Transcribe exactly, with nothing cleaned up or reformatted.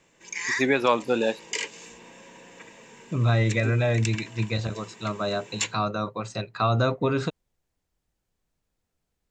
জিভে জল চলে আসছে। ভাই এই কারণে আমি জিজ্ঞে- জিজ্ঞাসা করছিলাম ভাই আপনি কি খাওয়া দাওয়া করছেন, খাওয়া দাওয়া করে